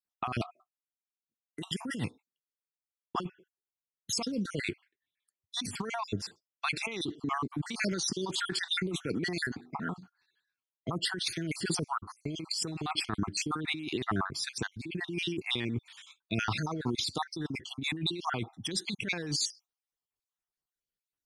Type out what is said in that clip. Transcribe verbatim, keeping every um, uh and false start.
uh, urinate. Like, celebrate. Be thrilled. Like, hey, we have a small church in English, but man, our, our church family feels like we're growing so much in our maturity, in our sense of unity, and uh, how we're respected in the community. Like, just because